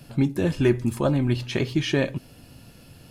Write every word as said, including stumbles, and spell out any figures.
Mitte lebten vornehmlich tschechische